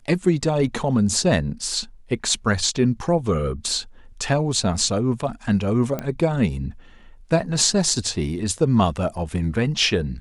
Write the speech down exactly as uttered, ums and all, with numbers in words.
Everyday common sense, expressed in proverbs, tells us over and over again that necessity is the mother of invention.